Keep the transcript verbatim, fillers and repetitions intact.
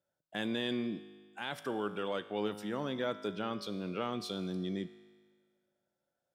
And then afterward, they're like, well, if you only got the Johnson and Johnson, then you need